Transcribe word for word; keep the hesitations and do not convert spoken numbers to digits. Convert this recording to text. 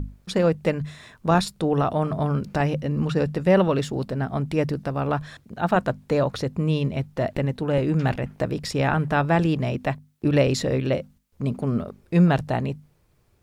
Museoiden vastuulla on, on, tai museoiden velvollisuutena on tietyllä tavalla avata teokset niin, että ne tulee ymmärrettäviksi ja antaa välineitä yleisöille niin kuin ymmärtää niitä